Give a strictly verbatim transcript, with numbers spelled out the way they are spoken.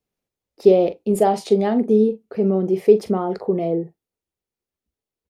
Gie, ins astga gnanc dir quei mondi fetg mal cun el.